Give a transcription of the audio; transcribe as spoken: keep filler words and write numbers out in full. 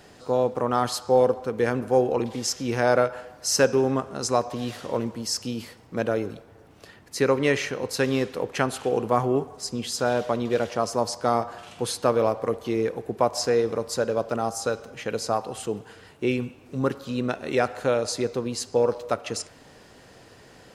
Pro náš sport během dvou olympijských her sedm zlatých olympijských medailí. Chci rovněž ocenit občanskou odvahu, s níž se paní Věra Čáslavská postavila proti okupaci v roce devatenáct set šedesát osm. Jejím úmrtím jak světový sport, tak český